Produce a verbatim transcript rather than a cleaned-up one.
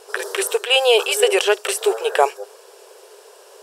преступление и задержать преступника.